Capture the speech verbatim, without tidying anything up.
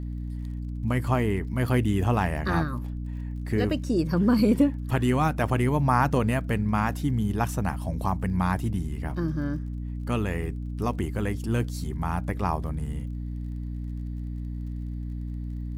ไม่ค่อยไม่ค่อยดีเท่าไหร่อ่ะครับคือแล้วไปขี่ทำไมเนี่ยพอดีว่าแต่พอดีว่าม้าตัวนี้เป็นม้าที่มีลักษณะของความเป็นม้าที่ดีครับอ่าฮะก็เลยเล่าปี่ก็เลยเลิกขี่ม้าแตกเหล่าตัวนี้